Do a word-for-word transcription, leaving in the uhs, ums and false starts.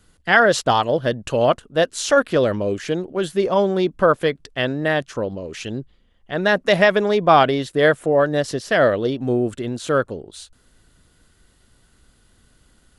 Aristotle had taught that circular motion was the only perfect and natural motion, and that the heavenly bodies therefore necessarily moved in circles.